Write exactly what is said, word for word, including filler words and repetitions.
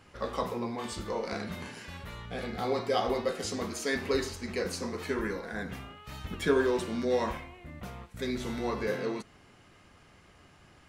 a couple of months ago, and and I went there. I went back to some of the same places to get some material, and materials were more, things were more there. It was